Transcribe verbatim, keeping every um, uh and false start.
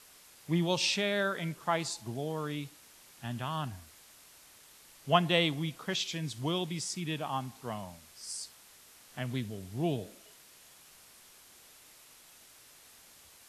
We will share in Christ's glory and honor. One day, we Christians will be seated on thrones, and we will rule.